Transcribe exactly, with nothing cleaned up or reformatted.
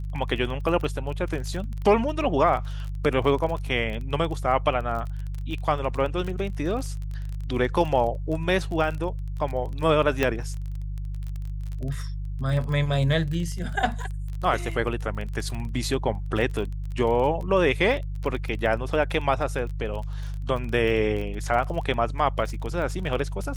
como que yo nunca le presté mucha atención. Todo el mundo lo jugaba, pero el juego como que no me gustaba para nada. Y cuando lo probé en dos mil veintidós, duré como un mes jugando como nueve horas diarias. Uf, me, me imagino el vicio. No, este juego literalmente es un vicio completo. Yo lo dejé porque ya no sabía qué más hacer, pero donde salgan como que más mapas y cosas así, mejores cosas,